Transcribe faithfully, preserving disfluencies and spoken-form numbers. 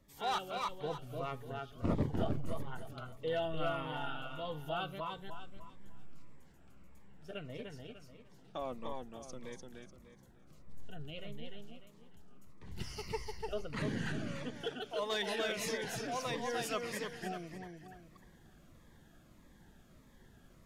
Fuck, fuck, fuck, fuck, fuck, fuck. Yung, uh, Bob Wagner. Is that a nade? Is that a nade? Oh no, oh, no, it's a nade, it's a nade, it's a nade. Is that a nade, a nade, a nade? That was a nade. All I hear is, all I hear is a boom.